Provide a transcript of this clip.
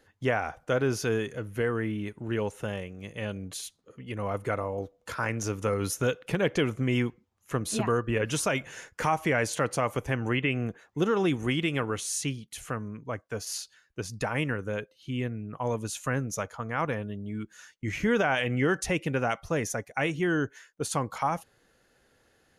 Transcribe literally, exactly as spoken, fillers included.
Yeah, that is a, a very real thing. And, you know, I've got all kinds of those that connected with me from suburbia. Yeah. Just like Coffee Eyes starts off with him reading, literally reading a receipt from like this this diner that he and all of his friends like hung out in. And you you hear that and you're taken to that place. Like I hear the song Coffee